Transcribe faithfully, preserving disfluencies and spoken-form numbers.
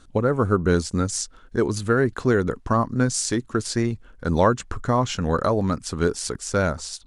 Whatever her business, it was very clear that promptness, secrecy, and large precaution were elements of its success.